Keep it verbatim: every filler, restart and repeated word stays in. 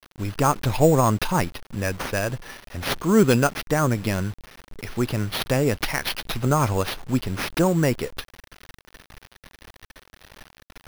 "We've got to hold on tight," Ned said, "and screw the nuts down again. If we can stay attached to the Nautilus, we can still make it."